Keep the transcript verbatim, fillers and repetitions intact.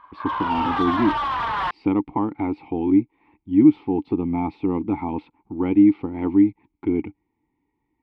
Separate their use. Set apart as holy, useful to the master of the house, ready for every good